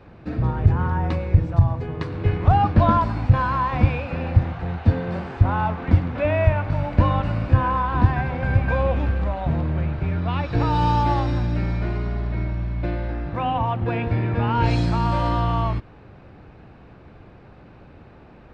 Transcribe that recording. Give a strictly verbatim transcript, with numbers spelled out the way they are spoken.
My eyes off of one night, 'cause I remember what a night. Oh, Broadway, here I come. Broadway, here I come.